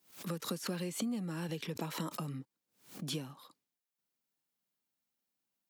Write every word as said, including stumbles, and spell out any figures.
Votre soirée cinéma avec le parfum homme. Dior.